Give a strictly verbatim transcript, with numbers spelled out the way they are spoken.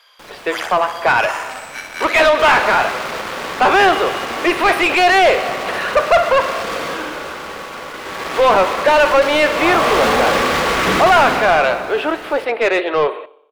Você teve que falar, cara. Por que não dá, cara? Tá vendo? Isso foi sem querer! Porra, cara, pra mim é vírgula, cara. Olha lá, cara. Eu juro que foi sem querer de novo.